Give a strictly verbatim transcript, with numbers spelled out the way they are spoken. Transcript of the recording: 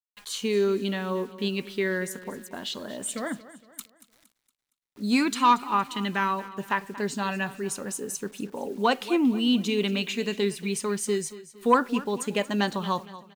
to, you know, being a peer support specialist. Sure. You talk often about the fact that there's not enough resources for people. What can we do to make sure that there's resources for people to get the mental health